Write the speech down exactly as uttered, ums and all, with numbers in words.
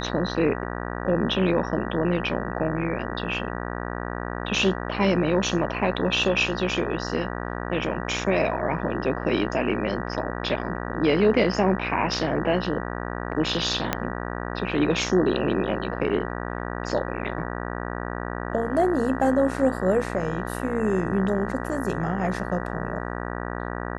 城市，我们这里有很多那种公园，就是就是它也没有什么太多设施，就是有一些那种 trail，然后你就可以在里面走，这样也有点像爬山，但是不是山，就是一个树林里面你可以走那样。哦，那你一般都是和谁去运动？是自己吗？还是和朋友？